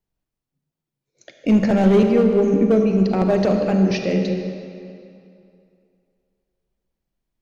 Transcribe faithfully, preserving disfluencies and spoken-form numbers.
In Cannaregio wohnen überwiegend Arbeiter und Angestellte.